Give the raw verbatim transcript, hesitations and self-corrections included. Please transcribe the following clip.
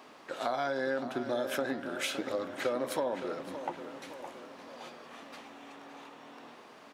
I am to my fingers. I'm kind of fond of them.